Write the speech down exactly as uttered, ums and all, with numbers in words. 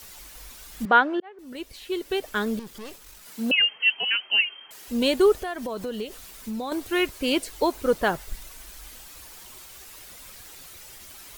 বাংলার মৃৎশিল্পের আঙ্গিকে মেদুর তার বদলে মন্ত্রের তেজ ও প্রতাপ।